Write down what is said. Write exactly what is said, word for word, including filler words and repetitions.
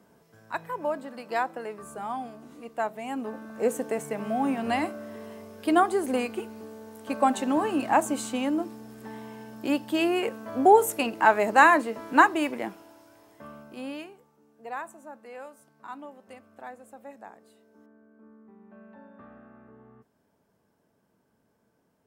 Acabou de ligar a televisão e está vendo esse testemunho, né? Que não desliguem, que continuem assistindo e que busquem a verdade na Bíblia. E, graças a Deus, a Novo Tempo traz essa verdade.